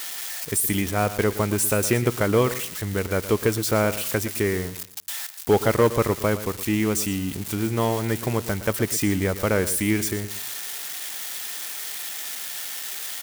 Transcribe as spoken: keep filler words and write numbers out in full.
estilizada, pero cuando está haciendo calor, en verdad toca usar casi que poca ropa, ropa deportiva, así, entonces no, no hay como tanta flexibilidad para vestirse.